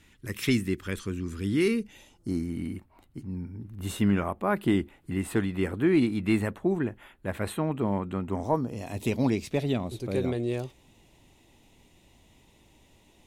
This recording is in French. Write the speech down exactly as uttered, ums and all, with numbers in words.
la crise des prêtres ouvriers, il, il ne dissimulera pas qu'il est solidaire d'eux, il, il désapprouve la, la façon dont, dont, dont Rome interrompt l'expérience. De quelle manière ?